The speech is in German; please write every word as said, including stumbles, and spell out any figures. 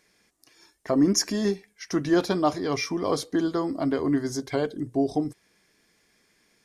Kaminski studierte nach ihrer Schulausbildung an der Universität in Bochum.